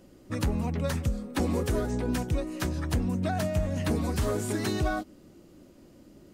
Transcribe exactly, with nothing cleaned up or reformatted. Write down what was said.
Kumotwe, kumotwe, kumotwe, kumotwe, kumotwe,